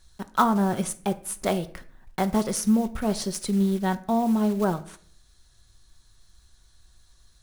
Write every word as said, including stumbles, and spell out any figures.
My honor is at stake, and that is more precious to me than all my wealth.